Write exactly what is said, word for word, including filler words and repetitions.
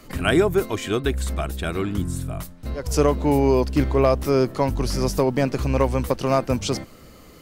Krajowy Ośrodek Wsparcia Rolnictwa. Jak co roku od kilku lat konkurs został objęty honorowym patronatem przez